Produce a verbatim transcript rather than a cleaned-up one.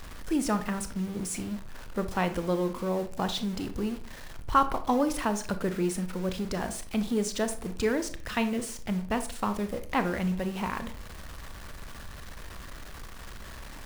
"Please don't ask me, Lucy," replied the little girl, blushing deeply. "Papa always has a good reason for what he does, and he is just the dearest, kindest, and best father that ever anybody had."